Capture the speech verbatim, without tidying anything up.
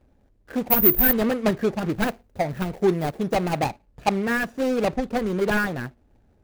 คือความผิดพลาดเนี้ยมันมันคือความผิดพลาดของทางคุณไงคุณจะมาแบบทำหน้าซื่อแล้วพูดแค่นี้ไม่ได้นะ